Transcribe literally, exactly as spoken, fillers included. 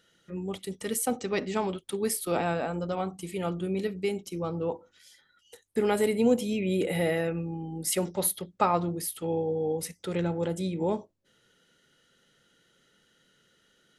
Molto interessante. Poi, diciamo, tutto questo è è andato avanti fino al duemilaventi, quando per una serie di motivi ehm, si è un po' stoppato questo settore lavorativo.